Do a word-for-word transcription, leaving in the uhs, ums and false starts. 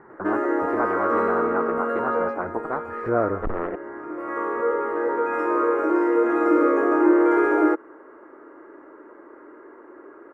Además, encima llevas bien la vida, ¿te imaginas en esa época? Claro.